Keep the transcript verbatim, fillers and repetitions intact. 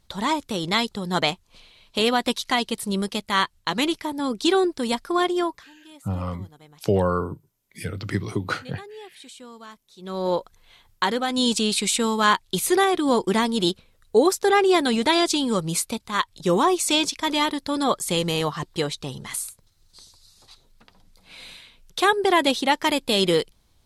捉えていないと述べ、平和的解決に向けたアメリカの議論と役割を歓迎すると述べました。Um, for, you know, the people who... ネタニヤフ首相は昨日、アルバニージー首相はイスラエルを裏切り、オーストラリアのユダヤ人を見捨てた弱い政治家であるとの声明を発表しています。キャンベラで開かれている